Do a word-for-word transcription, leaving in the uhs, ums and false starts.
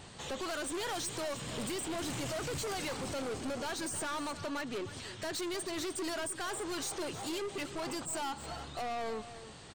такого размера, что здесь может не только человек утонуть, но даже сам автомобиль. Также местные жители рассказывают, что им приходится... Э,